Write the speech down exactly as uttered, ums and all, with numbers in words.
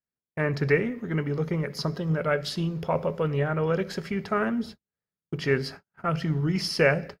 And today we're going to be looking at something that I've seen pop up on the analytics a few times, which is how to reset